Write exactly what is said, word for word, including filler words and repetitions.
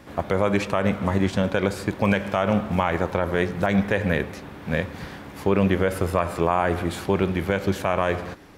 Apesar de estarem mais distantes, elas se conectaram mais através da internet, né? Foram diversas as lives, foram diversos sarais.